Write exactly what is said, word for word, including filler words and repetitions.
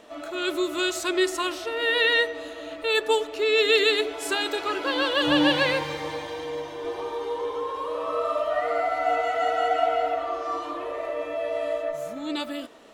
Que vous veut ce messager? Et pour qui cette corbeille? Vous n'avez